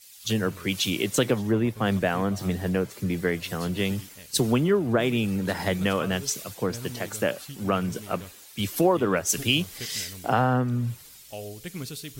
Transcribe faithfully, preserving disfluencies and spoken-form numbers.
or preachy. It's like a really fine balance. I mean, head notes can be very challenging. So when you're writing the head note, and that's of course the text that runs up before the recipe, um,